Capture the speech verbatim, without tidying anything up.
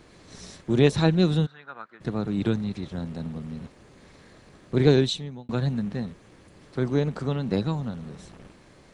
우리의 삶의 우선순위가 바뀔 때 바로 이런 일이 일어난다는 겁니다. 우리가 열심히 뭔가를 했는데 결국에는 그거는 내가 원하는 거였어요.